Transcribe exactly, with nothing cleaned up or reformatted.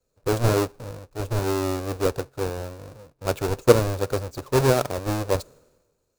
Poznajú, poznajú ľudia, tak máte otvorenú, zákazníci chodia a vy vlastne